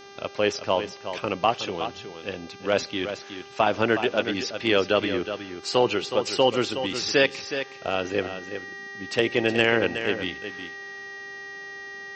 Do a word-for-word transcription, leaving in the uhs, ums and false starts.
a place a called, place called Conobatchuan, and, and rescued, rescued five hundred, five hundred of these P O W, P O W soldiers. soldiers. But soldiers, soldiers would be sick. sick. Uh, they would uh, be taken in there, and they'd be